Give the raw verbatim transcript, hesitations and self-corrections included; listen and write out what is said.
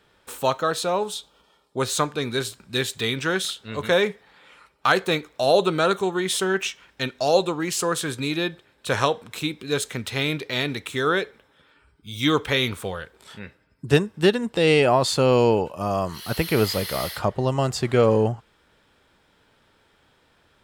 fuck ourselves with something this this dangerous, mm-hmm. okay? I think all the medical research and all the resources needed to help keep this contained and to cure it, you're paying for it. Mm. Didn't didn't they also? Um, I think it was like a couple of months ago.